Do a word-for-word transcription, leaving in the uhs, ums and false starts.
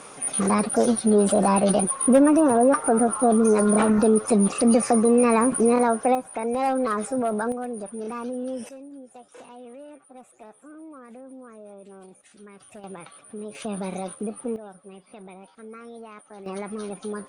xibaar ko utiliser daal di dem bi ma demee ba jox ko docteur bi nag daal dem tëdd tëdd fa di nelaw nelaw presque nelaw naa suba ba ngoon jot ñu daal di ñuy jël ñu teg ci ay weer presque un mois deux mois yooyu noonu may feebar may feebar rek depuis loolu may feebar rek xam naa ngi jàpp ne la may def ma